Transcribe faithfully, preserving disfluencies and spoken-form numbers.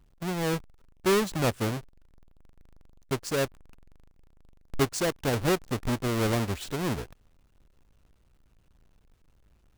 you know, there's nothing except, except I hope that people will understand it.